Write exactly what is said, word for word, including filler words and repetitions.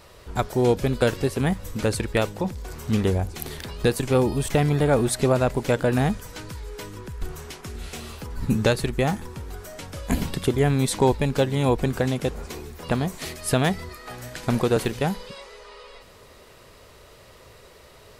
आपको ओपन करते समय दस रुपया आपको मिलेगा, दस रुपया उस टाइम मिलेगा। उसके बाद आपको क्या करना है, दस रुपया। तो चलिए हम इसको ओपन कर लिए। ओपन करने के समय समय हमको दस रुपया